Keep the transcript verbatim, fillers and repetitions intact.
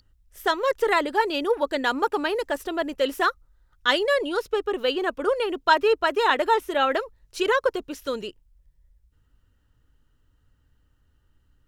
సంవత్సరాలుగా నేను ఒక నమ్మకమైన కస్టమర్ని తెలుసా! అయినా న్యూస్ పేపర్ వెయ్యనప్పుడు నేను పదే పదే అడగాల్సి రావడం చిరాకు తెప్పిస్తోంది.